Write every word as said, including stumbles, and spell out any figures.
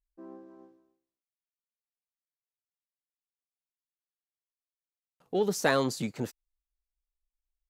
All the sounds you can